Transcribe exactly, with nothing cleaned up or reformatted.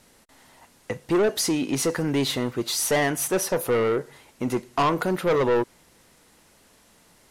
Epilepsy is a condition which sends the sufferer into uncontrollable